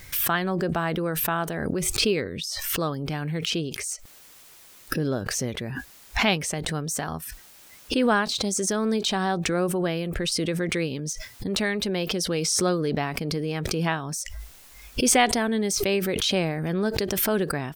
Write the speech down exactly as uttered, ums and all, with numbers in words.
final goodbye to her father with tears flowing down her cheeks. "Good luck, Cedra," Hank said to himself. He watched as his only child drove away in pursuit of her dreams and turned to make his way slowly back into the empty house. He sat down in his favorite chair and looked at the photograph